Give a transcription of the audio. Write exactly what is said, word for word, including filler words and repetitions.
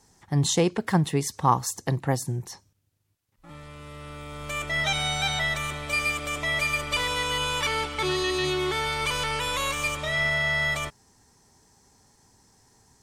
and shape a country's past and present.